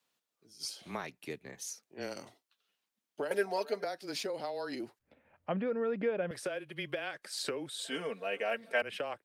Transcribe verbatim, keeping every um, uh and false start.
My goodness. Yeah. Brandon, welcome back to the show. How are you? I'm doing really good. I'm excited to be back so soon. Like, I'm kind of shocked